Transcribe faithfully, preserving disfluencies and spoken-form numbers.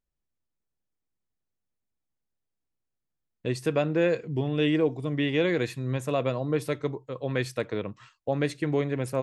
E işte ben de bununla ilgili okuduğum bilgilere göre şimdi mesela ben on beş dakika bu- on beş dakika diyorum. on beş gün boyunca mesela